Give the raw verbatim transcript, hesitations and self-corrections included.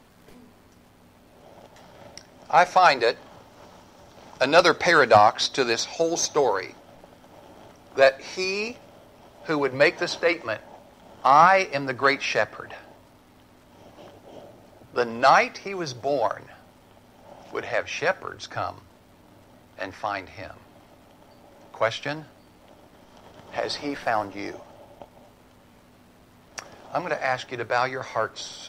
I find it another paradox to this whole story that he who would make the statement, I am the great shepherd, the night he was born would have shepherds come and find him. Question, has he found you? I'm going to ask you to bow your hearts